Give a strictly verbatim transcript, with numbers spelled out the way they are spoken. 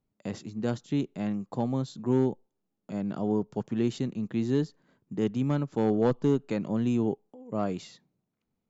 as industry and commerce grow and our population increases the demand for water can only rise